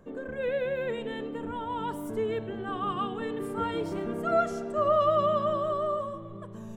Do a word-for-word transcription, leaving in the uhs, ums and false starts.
Grünen Gras, die blauen Veilchen so stumm,